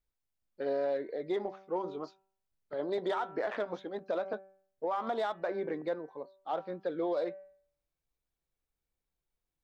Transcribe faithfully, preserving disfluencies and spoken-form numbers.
جيم اوف ثرونز مثلا، فاهمني؟ بيعبي اخر موسمين ثلاثه هو عمال يعبي اي برنجان وخلاص، عارف انت اللي هو ايه.